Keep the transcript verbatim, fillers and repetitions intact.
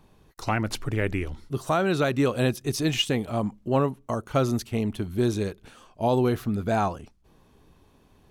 Climate's pretty ideal. The climate is ideal, and it's it's interesting. Um, one of our cousins came to visit all the way from the valley.